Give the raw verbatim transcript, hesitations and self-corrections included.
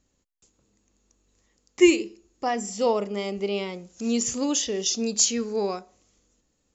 ты позорная дрянь не слушаешь ничего